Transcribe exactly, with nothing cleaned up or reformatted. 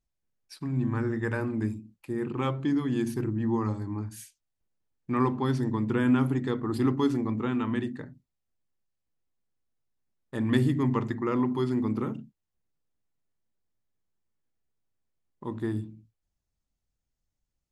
Es un animal grande, que es rápido y es herbívoro además. No lo puedes encontrar en África, pero sí lo puedes encontrar en América. En México en particular lo puedes encontrar. Ok.